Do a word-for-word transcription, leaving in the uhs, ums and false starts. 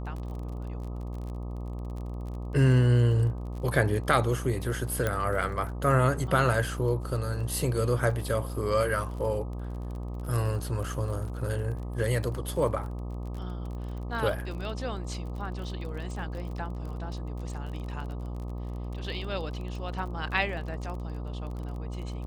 当朋友了，有吗？嗯，我感觉大多数也就是自然而然吧。当然，一般来说，可能性格都还比较合，然后，嗯，怎么说呢？可能人也都不错吧。嗯，那对，有没有这种情况，就是有人想跟你当朋友，但是你不想理他的呢？就是因为我听说他们 I 人在交朋友的时候可能会进行